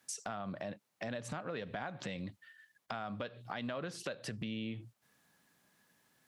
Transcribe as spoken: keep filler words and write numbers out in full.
Um, and, and it's not really a bad thing. Um, but I noticed that to be